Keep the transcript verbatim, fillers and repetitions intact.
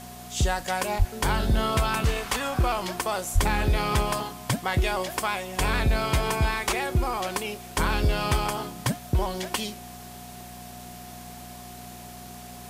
Shakara, I know I live you bumpers, I know. My girl fine, I know. I get money, I know. Monkey.